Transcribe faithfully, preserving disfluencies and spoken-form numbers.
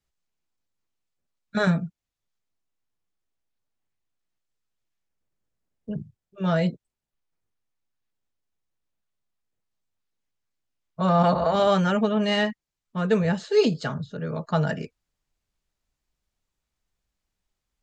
うん。まあ、いあーあー、なるほどね。あ、でも安いじゃん、それはかなり。